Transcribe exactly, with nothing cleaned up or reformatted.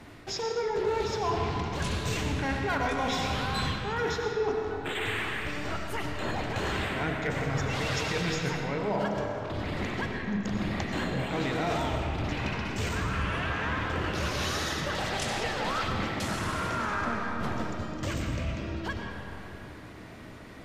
Salve los huesos. Ok, claro, hay dos. ¡Ah, eso no! ¡Ay, qué buenas gráficas tiene este juego! ¡Qué calidad!